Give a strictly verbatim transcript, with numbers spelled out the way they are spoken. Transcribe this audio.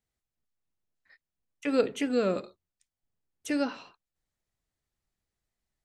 这个这个这个